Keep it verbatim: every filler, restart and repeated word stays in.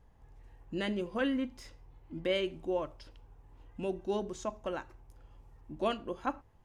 nani hollit bey goto mo gobu sokla gondo hak